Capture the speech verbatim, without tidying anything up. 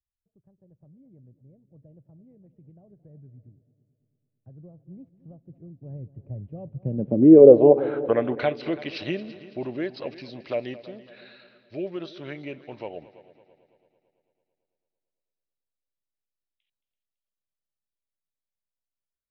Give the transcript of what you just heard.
Du kannst deine Familie mitnehmen und deine Familie möchte genau dasselbe wie du. Also du hast nichts, was dich irgendwo hält. Keinen Job, keine Familie oder so, sondern du kannst wirklich hin, wo du willst, auf diesem Planeten. Wo würdest du hingehen und warum?